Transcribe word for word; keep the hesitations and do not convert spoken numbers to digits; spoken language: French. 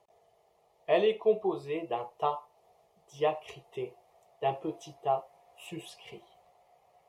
Elle est composée d'un ta diacrité, d'un petit a suscrit.